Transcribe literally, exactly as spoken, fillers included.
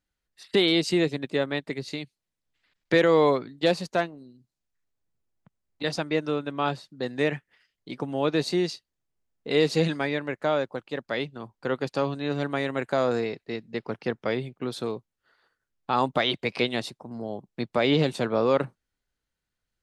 Sí, sí, definitivamente que sí. Pero ya se están, ya están viendo dónde más vender. Y como vos decís, ese es el mayor mercado de cualquier país, ¿no? Creo que Estados Unidos es el mayor mercado de, de, de cualquier país, incluso a un país pequeño, así como mi país, El Salvador.